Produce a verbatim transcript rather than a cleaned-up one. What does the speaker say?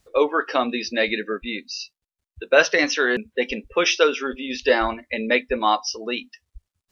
overcome these negative reviews? The best answer is they can push those reviews down and make them obsolete.